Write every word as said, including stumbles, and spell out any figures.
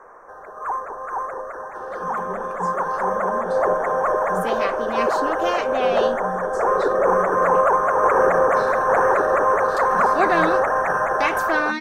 Say Happy National Cat Day. Or don't. That's fine.